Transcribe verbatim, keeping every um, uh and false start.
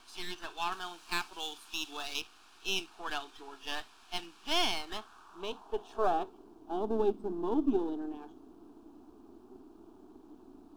series at Watermelon Capital Speedway in Cordell, Georgia, and then make the trek all the way to Mobile International